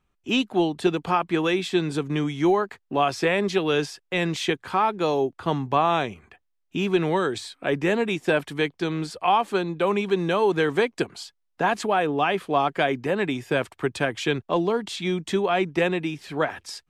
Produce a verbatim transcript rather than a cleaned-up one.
equal to the populations of New York, Los Angeles, and Chicago combined. Even worse, identity theft victims often don't even know they're victims. That's why LifeLock Identity Theft Protection alerts you to identity threats,